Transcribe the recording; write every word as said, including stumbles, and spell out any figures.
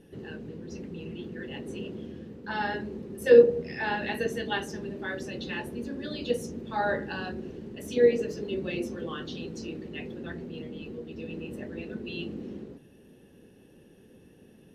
uh, members and community here at Etsy. Um, so, uh, as I said last time with the Fireside Chats, these are really just part of a series of some new ways we're launching to connect with our community. We'll be doing these every other week.